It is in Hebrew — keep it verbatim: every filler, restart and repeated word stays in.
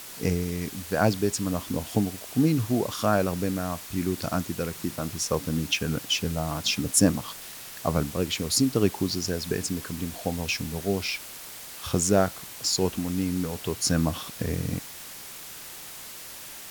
ואז בעצם אנחנו, החומר קורקומין הוא אחראי על הרבה מהפעילות האנטי-דלקתית, האנטי-סרטנית של, של, של הצמח. אבל ברגע שעושים את הריכוז הזה, אז בעצם מקבלים חומר שהוא מראש חזק, עשרות מונים מאותו צמח